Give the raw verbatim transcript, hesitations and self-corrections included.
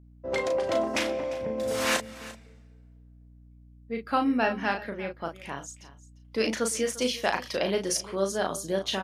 Willkommen beim Her Career Podcast. Du interessierst dich für aktuelle Diskurse aus Wirtschaft,